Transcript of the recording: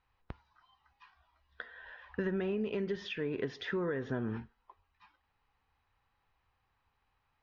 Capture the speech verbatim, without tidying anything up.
The main industry is tourism.